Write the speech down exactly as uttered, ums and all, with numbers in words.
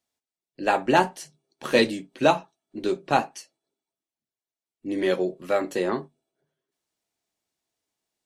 La blatte près du plat de pâtes. Numéro vingt et un.